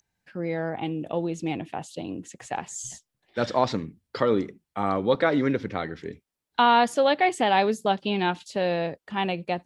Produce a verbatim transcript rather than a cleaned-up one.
career and always manifesting success. That's awesome. Carly, uh, what got you into photography? Uh, so like I said, I was lucky enough to kind of get